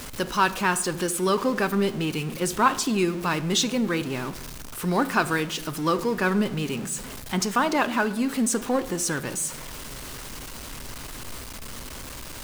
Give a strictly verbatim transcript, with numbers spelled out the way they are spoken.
The podcast of this local government meeting is brought to you by Michigan Radio. For more coverage of local government meetings and to find out how you can support this service,